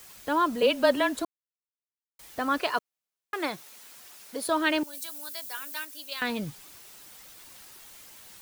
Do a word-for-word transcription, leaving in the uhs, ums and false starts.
तव्हां ब्लेड बदलण छो तव्हांखे न ॾिसो हाणे मुंहिंजे मुंहं ते दाण दाण थी विया आहिनि।